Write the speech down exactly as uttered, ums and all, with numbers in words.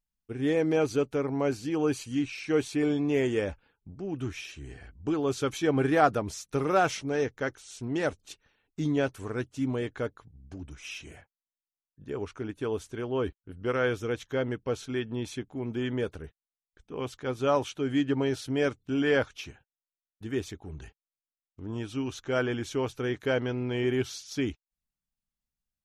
Время затормозилось еще сильнее. Будущее было совсем рядом, страшное, как смерть, и неотвратимое, как будущее. Девушка летела стрелой, вбирая зрачками последние секунды и метры. Кто сказал, что видимая смерть легче? Две секунды. Внизу скалились острые каменные резцы.